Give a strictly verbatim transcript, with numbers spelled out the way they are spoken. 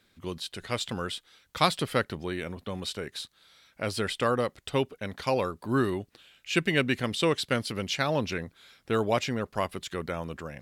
goods to customers cost-effectively and with no mistakes. As their startup, Taupe and Color, grew, shipping had become so expensive and challenging, they were watching their profits go down the drain.